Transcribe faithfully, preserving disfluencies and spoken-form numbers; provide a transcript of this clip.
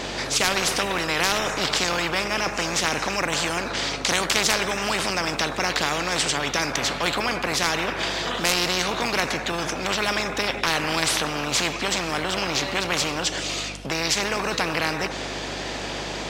se ha visto vulnerado y que hoy vengan a pensar como región, creo que es algo muy fundamental para cada uno de sus habitantes. Hoy como empresario me dirijo con gratitud no solamente a nuestro municipio, sino a los municipios vecinos de ese logro tan grande.